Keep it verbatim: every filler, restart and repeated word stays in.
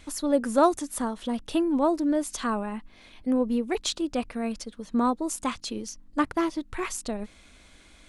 house will exalt itself like King Waldemar's tower, and will be richly decorated with marble statues, like that at Prasto.